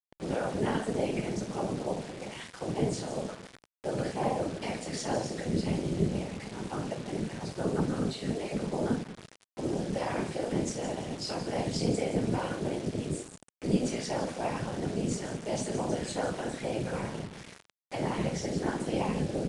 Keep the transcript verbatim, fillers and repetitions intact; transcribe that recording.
erover na te denken en toen kwam ik op dat ik eigenlijk gewoon mensen ook wil begeleiden om echt zichzelf te kunnen zijn in hun werk. En aanvankelijk ben ik als loopbaancoach geleden begonnen, omdat daar veel mensen zo blijven zitten in een baan waarin ze niet, niet zichzelf waren en ook niet het beste van zichzelf aan het geven waren. En eigenlijk sinds een aantal jaren doe